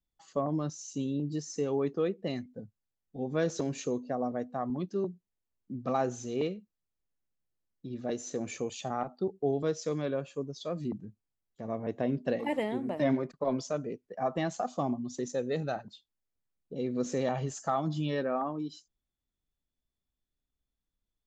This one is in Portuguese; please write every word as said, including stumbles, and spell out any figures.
forma assim de ser oito ou oitenta. Ou vai ser um show que ela vai estar muito blasé e vai ser um show chato, ou vai ser o melhor show da sua vida, que ela vai estar entregue. E não Caramba! tem muito como saber. Ela tem essa fama, não sei se é verdade. E aí você arriscar um dinheirão e